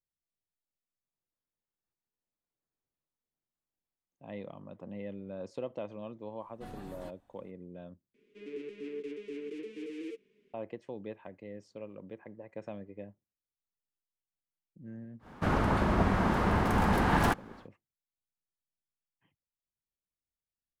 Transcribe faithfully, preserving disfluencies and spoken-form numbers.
ايوه عامة هي الصورة بتاعت رونالدو وهو حاطط الكوي ال- على كتفه وبيضحك، هي الصورة اللي بيضحك ضحكة سمكة كده. مم. بتشوف